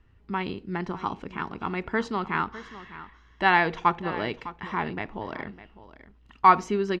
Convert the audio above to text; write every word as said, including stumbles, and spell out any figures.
my mental health account, like on my personal account, that I talked about like having bipolar. Obviously it was like